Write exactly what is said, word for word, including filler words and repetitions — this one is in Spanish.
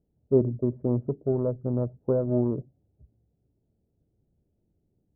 El descenso poblacional fue agudo.